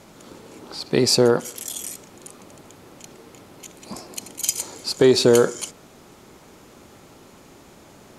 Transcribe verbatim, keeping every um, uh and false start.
spacer, spacer,